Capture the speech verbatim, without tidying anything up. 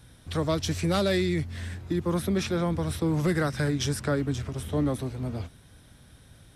Jutro walczy w finale i, i po prostu myślę, że on po prostu wygra te igrzyska i będzie po prostu on miał złoty medal.